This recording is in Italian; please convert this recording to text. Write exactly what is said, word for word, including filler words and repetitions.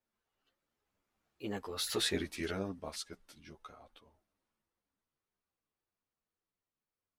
In agosto si ritira dal basket giocato.